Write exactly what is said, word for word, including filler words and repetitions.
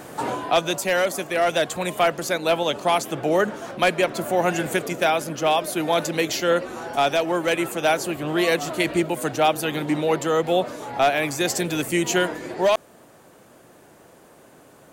of the tariffs, if they are that twenty-five percent level across the board, might be up to four hundred fifty thousand jobs. So we want to make sure uh, that we're ready for that so we can re-educate people for jobs that are going to be more durable uh, and exist into the future. We're